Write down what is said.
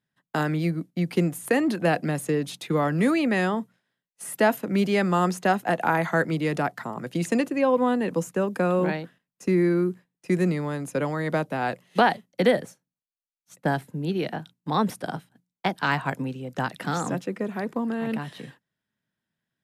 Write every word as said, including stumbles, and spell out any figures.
Um, you, you can send that message to our new email, stuffmediamomstuff at iheartmedia dot com. If you send it to the old one, it will still go right. to to the new one, so don't worry about that. But it is stuffmediamomstuff at iheartmedia dot com. Such a good hype woman. I got you.